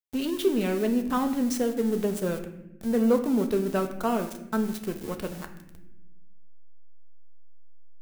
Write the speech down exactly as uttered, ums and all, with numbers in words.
The engineer, when he found himself in the desert, in the locomotive without cars, understood what had happened.